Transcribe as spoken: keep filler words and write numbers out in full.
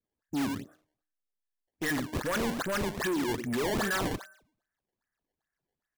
In twenty twenty-two, if you're not